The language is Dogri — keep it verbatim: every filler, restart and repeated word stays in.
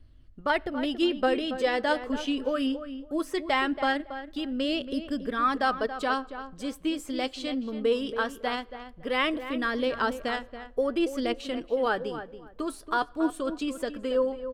बट मिगी बड़ी जैदा खुशी होई उस टैम पर कि में इक ग्रांऽ दा बच्चा जिसदी सलैक्शन मुंबई आस्तै ग्रैंड फिनाले आस्तै ओह्दी सलैक्शन होआ दी तुस आपूं सोची सकदे ओ